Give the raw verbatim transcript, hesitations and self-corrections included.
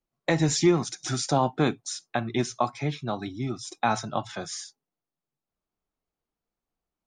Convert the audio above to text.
It is used to store books and is occasionally used as an office.